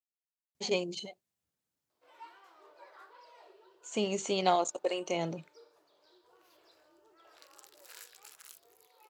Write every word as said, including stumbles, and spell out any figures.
Gente. Sim, sim, não, eu super entendo.